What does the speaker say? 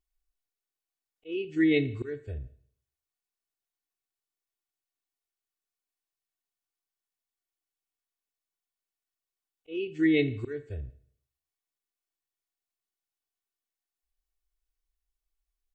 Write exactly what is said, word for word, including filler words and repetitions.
Adrian Griffin. Adrian Griffin.